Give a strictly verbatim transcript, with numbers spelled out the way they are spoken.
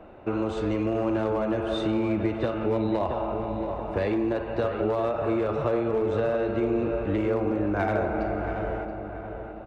المسلمون ونفسي بتقوى الله، فإن التقوى هي خير زاد ليوم المعاد.